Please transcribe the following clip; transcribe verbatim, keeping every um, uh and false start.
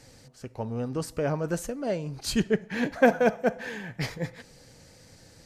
Você come o endosperma da semente.